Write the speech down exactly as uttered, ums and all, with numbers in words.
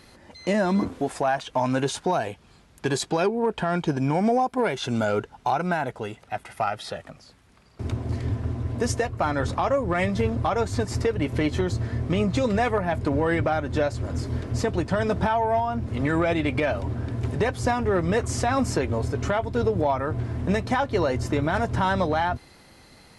M will flash on the display. The display will return to the normal operation mode automatically after five seconds. This depth finder's auto ranging, auto sensitivity features means you'll never have to worry about adjustments. Simply turn the power on and you're ready to go. The depth sounder emits sound signals that travel through the water and then calculates the amount of time elapsed